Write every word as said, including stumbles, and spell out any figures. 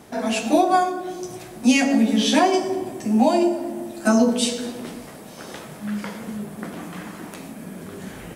Машкова, не уезжай, ты мой голубчик.